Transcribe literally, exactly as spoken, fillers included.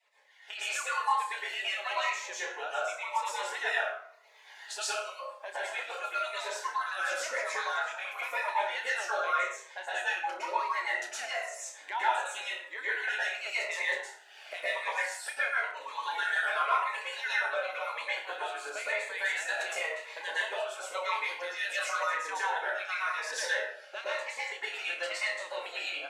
He still wants to be in a relationship with us. He wants us to him. So, as we look at this part of the scripture, we find that the Israelites, as they were dwelling in tents, God said, you're going to make me a tent, and my spirit will dwell in there, and I'm not going to be there, but I'm going to meet with Moses face to face in the tent, and then Moses will go meet with the Israelites until everything I have to say. That tent became the tent of meeting.